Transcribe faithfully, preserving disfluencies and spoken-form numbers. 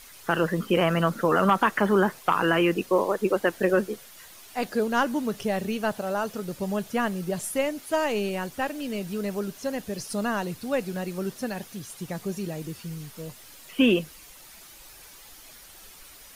farlo sentire meno solo, è una pacca sulla spalla, io dico, dico sempre così. Ecco, è un album che arriva tra l'altro dopo molti anni di assenza e al termine di un'evoluzione personale tua e di una rivoluzione artistica, così l'hai definito. Sì.